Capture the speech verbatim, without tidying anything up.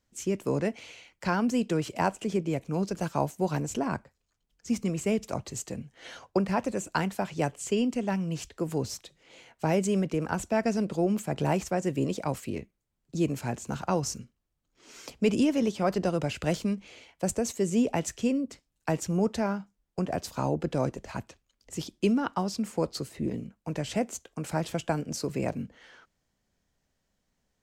wurde, kam sie durch ärztliche Diagnose darauf, woran es lag. Sie ist nämlich selbst Autistin und hatte das einfach jahrzehntelang nicht gewusst, weil sie mit dem Asperger-Syndrom vergleichsweise wenig auffiel. Jedenfalls nach außen. Mit ihr will ich heute darüber sprechen, was das für sie als Kind, als Mutter und als Frau bedeutet hat, sich immer außen vor zu fühlen, unterschätzt und falsch verstanden zu werden.